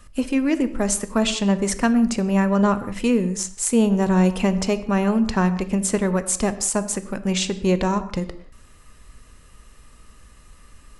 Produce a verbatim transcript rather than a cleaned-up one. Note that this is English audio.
If you really press the question of his coming to me, I will not refuse, seeing that I can take my own time to consider what steps subsequently should be adopted.